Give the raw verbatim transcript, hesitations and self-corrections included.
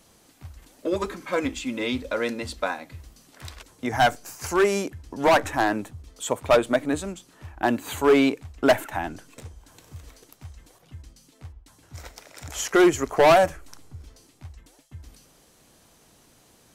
All the components you need are in this bag. You have three right-hand soft close mechanisms and three left-hand. Screws required.